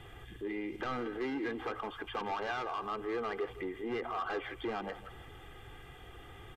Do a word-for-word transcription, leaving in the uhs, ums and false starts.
c'est d'enlever une circonscription à Montréal, en enlever une en Gaspésie et en rajouter en Estrie.